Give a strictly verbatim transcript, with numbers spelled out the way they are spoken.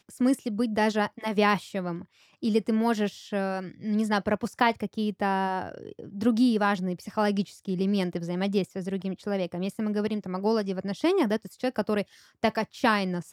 В смысле быть даже навязчивым. Или ты можешь, э, ну, не знаю, пропускать какие-то э, другие важные психологические элементы взаимодействия с другим человеком. Если мы говорим там о голоде в отношениях, да, то есть человек, который так отчаянно